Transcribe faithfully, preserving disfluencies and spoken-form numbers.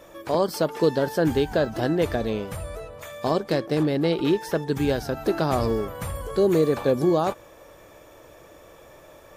और सबको दर्शन देकर धन्य करें। और कहते हैं मैंने एक शब्द भी असत्य कहा हो तो मेरे प्रभु आप